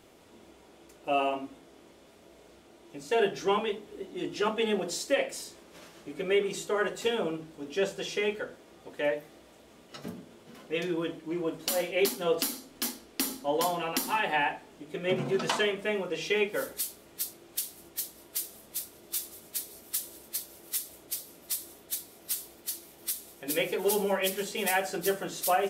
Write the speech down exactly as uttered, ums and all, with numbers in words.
um, instead of drumming, you're jumping in with sticks, you can maybe start a tune with just the shaker, okay? Maybe we would, we would play eighth notes alone on the hi-hat. You can maybe do the same thing with the shaker. And to make it a little more interesting, add some different spice.